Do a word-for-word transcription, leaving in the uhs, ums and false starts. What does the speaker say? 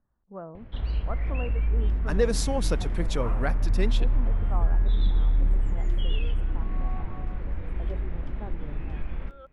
Well, what's the latest news? I never saw such a picture of rapt attention.